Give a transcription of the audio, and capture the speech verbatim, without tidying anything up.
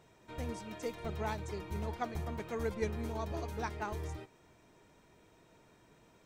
things we take for granted. You know, coming from the Caribbean, we know about blackouts.